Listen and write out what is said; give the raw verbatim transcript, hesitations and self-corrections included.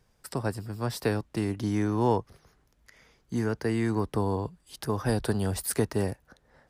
スト始めましたよっていう理由を岩田優吾と伊藤隼人に押し付けて、